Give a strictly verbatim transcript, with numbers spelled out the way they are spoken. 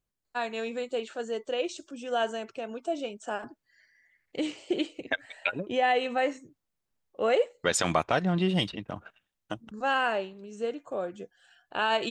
carne, eu inventei de fazer três tipos de lasanha, porque é muita gente, sabe? Olha, E aí vai. Oi? vai ser um batalhão de gente, então. Vai, misericórdia. Ah,